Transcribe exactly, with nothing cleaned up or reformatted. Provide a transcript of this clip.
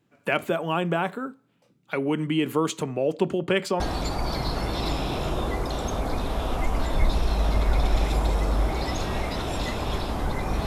Depth at linebacker, I wouldn't be adverse to multiple picks on.